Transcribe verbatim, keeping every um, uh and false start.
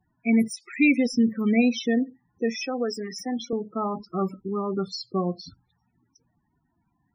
In its previous incarnation, the show was an essential part of World of Sport.